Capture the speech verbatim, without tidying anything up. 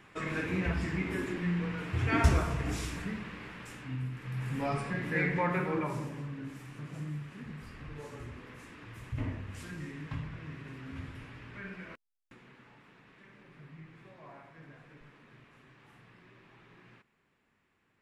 एक बॉटल बोला